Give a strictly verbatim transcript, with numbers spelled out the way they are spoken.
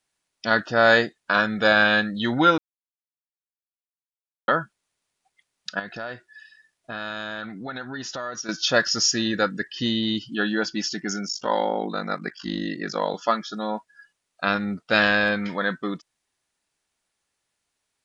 Okay, and then you will, okay, and when it restarts, it checks to see that the key, your U S B stick is installed and that the key is all functional, and then when it boots